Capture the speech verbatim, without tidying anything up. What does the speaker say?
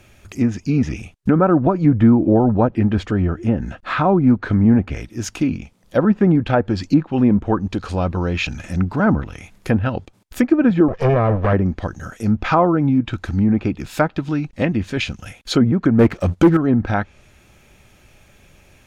is easy. No matter what you do or what industry you're in, how you communicate is key. Everything you type is equally important to collaboration, and Grammarly can help. Think of it as your A I writing partner, empowering you to communicate effectively and efficiently so you can make a bigger impact